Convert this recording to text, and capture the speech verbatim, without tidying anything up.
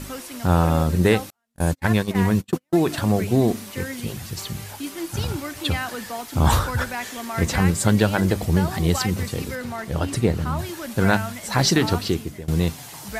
아, 근데 아, 장영희님은 축구 잠오고 이렇게 하셨습니다. 아, 좀, 어, 참 선정하는데 고민 많이 했습니다. 저희도 어떻게 해야 되나. 그러나 사실을 적시했기 때문에